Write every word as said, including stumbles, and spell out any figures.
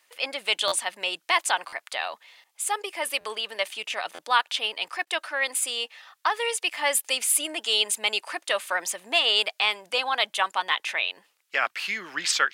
individuals have made bets on crypto. Some because they believe in the future of the blockchain and cryptocurrency, others because they've seen the gains many crypto firms have made and they want to jump on that train. Yeah, Pew Research